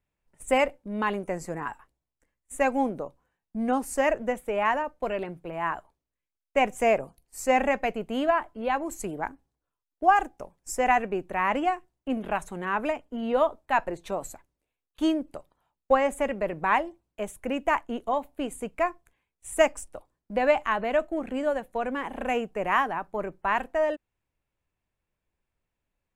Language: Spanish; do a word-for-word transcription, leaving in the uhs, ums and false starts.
ser malintencionada. Segundo, no ser deseada por el empleado. Tercero, ser repetitiva y abusiva. Cuarto, ser arbitraria, irrazonable y o caprichosa. Quinto, puede ser verbal, escrita y o física. Sexto, debe haber ocurrido de forma reiterada por parte del